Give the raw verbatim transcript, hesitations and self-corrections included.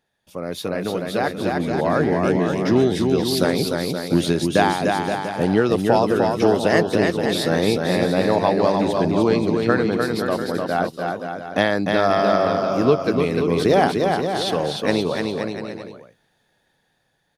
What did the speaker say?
And I said, I know exactly who you are. Your name is Jules Vilsaint, who's his dad, and you're the father of Jules Anthony Vilsaint, and I know how well he's been doing in tournaments and stuff like that. And uh, he looked at me and he goes, yeah, yeah. So anyway, anyway.